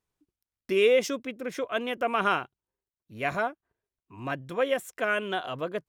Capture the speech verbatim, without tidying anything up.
तेषु पितृषु अन्यतमः, यः मद्वयस्कान् न अवगत्।